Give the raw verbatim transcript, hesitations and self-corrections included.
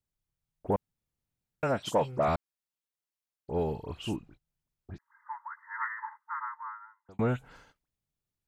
구원할 수가 없다. 어, 수, 점을